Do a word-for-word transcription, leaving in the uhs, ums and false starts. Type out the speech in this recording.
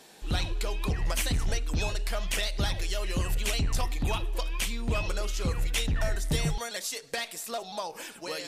Like Coco, my sex maker wanna come back like a yo-yo. If you ain't talking guap, fuck you, I'm an no-show. If you didn't understand, run that shit back in slow-mo. Well,